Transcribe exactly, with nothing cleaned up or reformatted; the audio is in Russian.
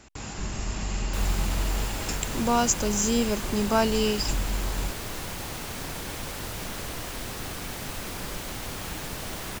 баста зиверт не болей